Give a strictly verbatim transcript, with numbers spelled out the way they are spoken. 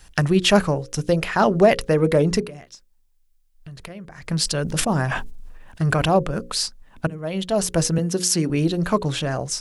and we chuckled to think how wet they were going to get, and came back and stirred the fire, and got our books, and arranged our specimens of seaweed and cockle shells.